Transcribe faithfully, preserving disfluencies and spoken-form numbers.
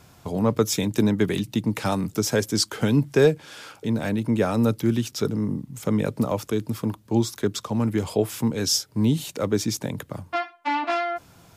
Corona-Patientinnen bewältigen kann. Das heißt, es könnte in einigen Jahren natürlich zu einem vermehrten Auftreten von Brustkrebs kommen. Wir hoffen es nicht, aber es ist denkbar.